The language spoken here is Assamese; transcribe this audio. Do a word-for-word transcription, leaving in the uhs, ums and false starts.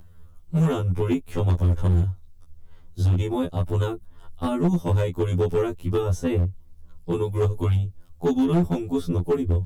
মোৰ আন্তৰিক ক্ষমা প্ৰাৰ্থনা। যদি মই আপোনাক আৰু সহায় কৰিব পৰা কিবা আছে, অনুগ্ৰহ কৰি ক'বলৈ সংকোচ নকৰিব।